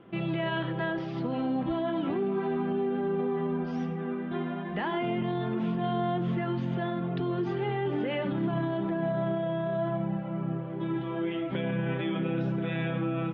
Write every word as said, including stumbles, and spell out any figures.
Brilhar na sua luz, da herança seus santos reservada, do império das trevas.